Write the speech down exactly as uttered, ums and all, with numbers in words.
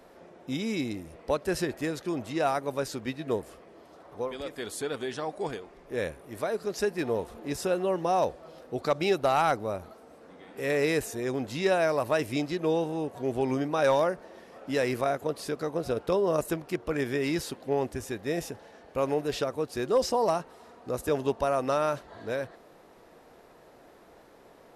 E pode ter certeza que um dia a água vai subir de novo. Agora, Pela que... terceira vez já ocorreu. É, e vai acontecer de novo. Isso é normal. O caminho da água é esse. Um dia ela vai vir de novo com um volume maior e aí vai acontecer o que aconteceu. Então nós temos que prever isso com antecedência para não deixar acontecer. Não só lá. Nós temos do Paraná, né?